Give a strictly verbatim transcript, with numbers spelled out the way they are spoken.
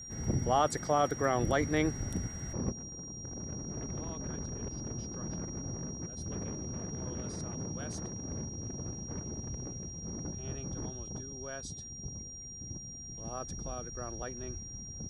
Lots of cloud-to-ground lightning. All kinds of interesting structure. That's looking more or less southwest. Panning to almost due west. Lots of cloud-to-ground lightning.